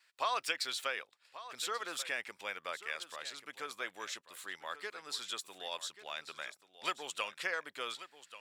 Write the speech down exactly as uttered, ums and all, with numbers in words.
Politics has failed. Politics Conservatives can't complain about gas prices because they worship the free market, and this is just the law of supply and demand. Liberals don't care because